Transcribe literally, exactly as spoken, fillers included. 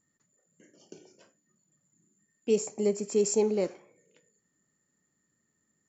песни для детей семь лет